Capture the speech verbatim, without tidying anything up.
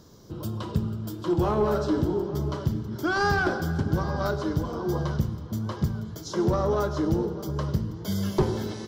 Chihuahua, Chihuahua, Chihuahua, Chihuahua, Chihuahua, Chihuahua.